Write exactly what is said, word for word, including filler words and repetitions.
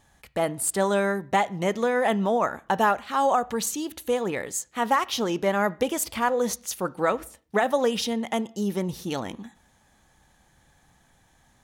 Ben Stiller, Bette Midler, and more about how our perceived failures have actually been our biggest catalysts for growth, revelation, and even healing.